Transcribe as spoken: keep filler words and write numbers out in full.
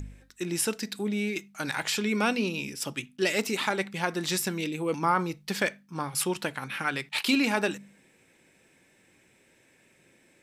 اللي صرتي تقولي أنا actually ماني صبي، لقيتي حالك بهذا الجسم يلي هو ما عم يتفق مع صورتك عن حالك. احكي لي هذا